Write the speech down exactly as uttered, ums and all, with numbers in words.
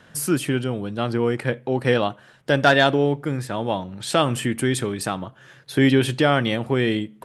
四区的这种文章就 OK OK 了，但大家都更想往上去追求一下嘛，所以就是第二年会